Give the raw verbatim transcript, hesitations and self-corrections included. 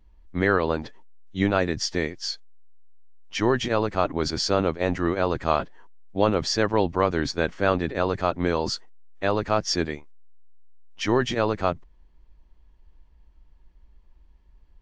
Maryland, United States. George Ellicott was a son of Andrew Ellicott, one of several brothers that founded Ellicott Mills, Ellicott City. George Ellicott